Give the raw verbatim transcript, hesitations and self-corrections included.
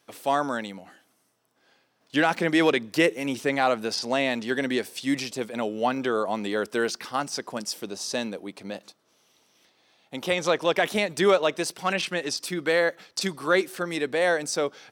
a farmer anymore. You're not going to be able to get anything out of this land. You're going to be a fugitive and a wanderer on the earth. There is consequence for the sin that we commit. And Cain's like, look, I can't do it. Like, this punishment is too bear, too great for me to bear. And so